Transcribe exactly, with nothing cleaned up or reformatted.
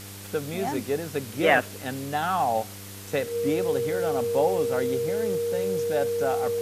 of music. Yeah. It is a gift. Yes. And now to be able to hear it on a Bose, are you hearing things that uh, are